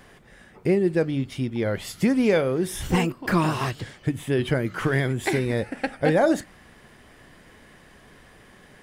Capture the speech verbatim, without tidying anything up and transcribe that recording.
in the W T B R studios. Thank God. Instead of trying to cram this thing in. I mean, that was